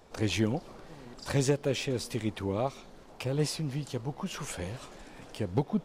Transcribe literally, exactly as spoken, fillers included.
région, très attachée à ce territoire, qui a laissé une ville qui a beaucoup souffert, qui a beaucoup de